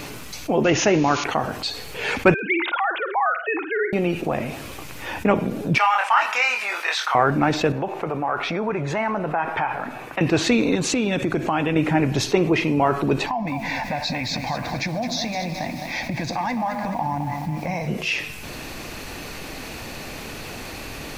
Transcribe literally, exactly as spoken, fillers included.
Well, they say marked cards. But these cards are marked in a very unique way. You know, John, if I gave you this card and I said, look for the marks, you would examine the back pattern and to see and see if you could find any kind of distinguishing mark that would tell me that's an ace of hearts. But you won't see anything because I mark them on the edge.